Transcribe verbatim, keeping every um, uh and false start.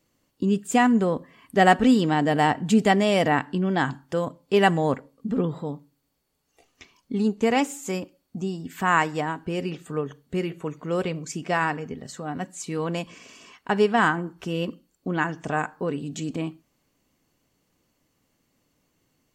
iniziando dalla prima, dalla gita nera in un atto e l'amor brujo. L'interesse di Falla per il, fol- per il folklore musicale della sua nazione aveva anche un'altra origine.